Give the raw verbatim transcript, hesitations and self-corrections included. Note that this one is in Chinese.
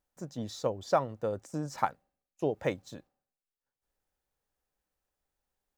自己手上的资产做配置。